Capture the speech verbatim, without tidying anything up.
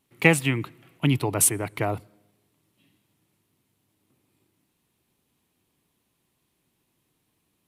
Kezdjünk a nyitóbeszédekkel.